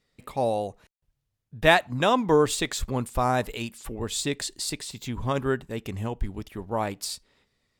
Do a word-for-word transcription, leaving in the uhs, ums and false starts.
call that number, six one five, eight four six, six two zero zero. They can help you with your rights.